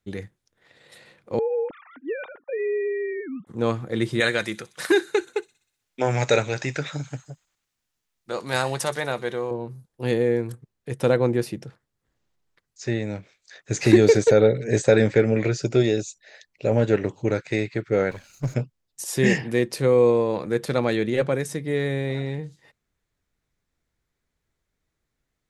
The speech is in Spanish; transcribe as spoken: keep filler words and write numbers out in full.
Le- Oh, no, elegiría al gatito. Vamos a matar a un gatito. No, me da mucha pena, pero eh, estará con Diosito. Sí, no. Es que yo sé estar, estar enfermo el resto de tu vida es la mayor locura que, que puede haber. Sí, de hecho, de hecho la mayoría parece que